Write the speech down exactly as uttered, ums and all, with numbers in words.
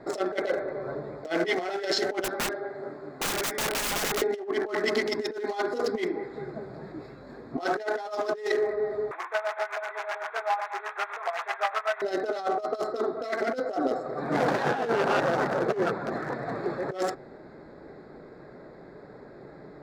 गांधी महाराज असे बोलत एवढी पडली की कितीतरी मानतोच मी. माझ्या काळामध्ये नाहीतर अर्धा तास तर उत्तराखंडच चालला.